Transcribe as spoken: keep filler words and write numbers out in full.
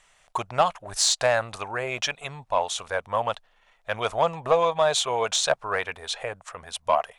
could not withstand the rage and impulse of that moment, and with one blow of my sword separated his head from his body.